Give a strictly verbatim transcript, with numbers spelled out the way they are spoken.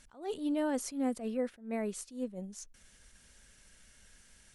I'll let you know as soon as I hear from Mary Stevens.